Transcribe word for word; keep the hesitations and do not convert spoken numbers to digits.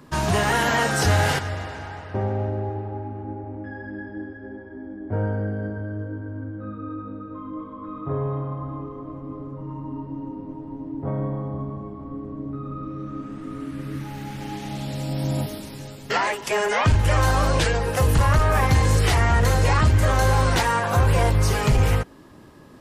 Like an echo in the forest, and a